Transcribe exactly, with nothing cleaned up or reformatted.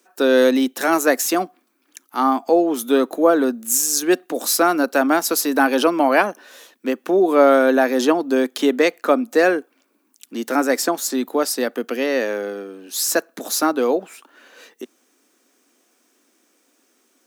euh, les transactions en hausse de quoi? Là, dix-huit pour cent notamment. Ça, c'est dans la région de Montréal. Mais pour euh, la région de Québec comme telle, les transactions, c'est quoi? C'est à peu près euh, sept pour cent de hausse.